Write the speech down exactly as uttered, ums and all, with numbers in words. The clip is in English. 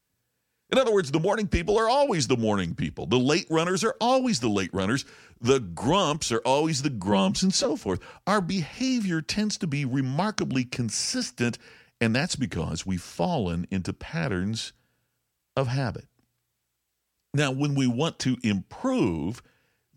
In other words, the morning people are always the morning people. The late runners are always the late runners. The grumps are always the grumps, and so forth. Our behavior tends to be remarkably consistent, and that's because we've fallen into patterns of habit. Now, when we want to improve